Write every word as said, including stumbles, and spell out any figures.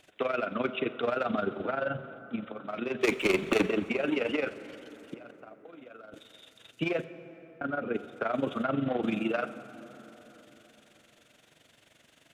toda la noche, toda la madrugada, informarles de que desde el día de ayer y hasta hoy a las siete registrábamos una movilidad